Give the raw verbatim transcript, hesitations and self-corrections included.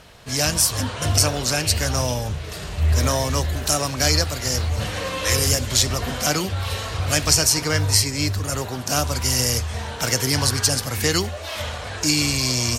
Ja ens hem passat molts anys que no, que no, no comptàvem gaire perquè era ja impossible comptar-ho. L'any passat sí que vam decidir tornar-ho a comptar perquè, perquè teníem els mitjans per fer-ho i,